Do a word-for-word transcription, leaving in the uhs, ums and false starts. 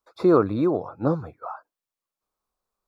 却又离我那么远。